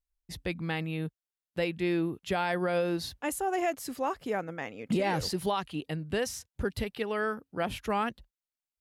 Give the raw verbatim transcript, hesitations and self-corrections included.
big menu. They do gyros. I saw they had souvlaki on the menu, too. Yeah, souvlaki. And this particular restaurant,